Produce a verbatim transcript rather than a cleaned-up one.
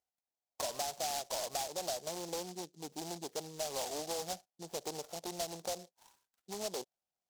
có mạng xa có mạng internet nó lên thì mình chỉ mình chỉ cần gõ Google thôi, mình sẽ tìm được thông tin nào mình cần. Nhưng mà để